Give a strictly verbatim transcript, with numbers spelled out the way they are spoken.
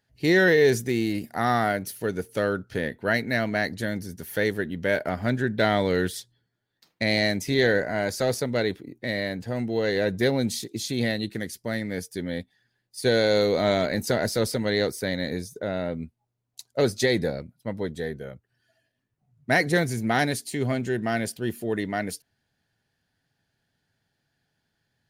Here is the odds for the third pick. Right now, Mac Jones is the favorite. You bet one hundred dollars. And here, I uh, saw somebody, and homeboy, uh, Dylan Sheehan, you can explain this to me. So, uh, and so I saw somebody else saying it is, um, oh, it's J-Dub. It's my boy J-Dub. Mac Jones is minus two hundred, minus three forty, minus